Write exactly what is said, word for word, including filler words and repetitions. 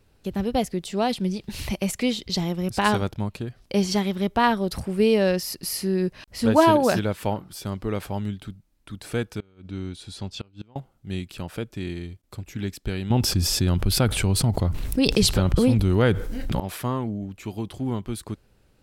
C'est un peu parce que tu vois, je me dis, est-ce que j'arriverai pas, que ça va te manquer, est-ce que j'arriverai pas à retrouver euh, ce, ce bah, waouh. C'est, c'est, la for- c'est un peu la formule toute, toute faite de se sentir vivant, mais qui en fait est, quand tu l'expérimentes, c'est, c'est un peu ça que tu ressens, quoi. Oui, et je t'as l'impression oui. de ouais, enfin, où tu retrouves un peu ce côté